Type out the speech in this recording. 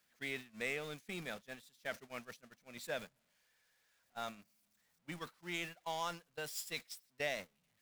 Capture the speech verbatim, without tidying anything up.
created male and female, Genesis chapter one, verse number twenty-seven. Um, we were created on the sixth day.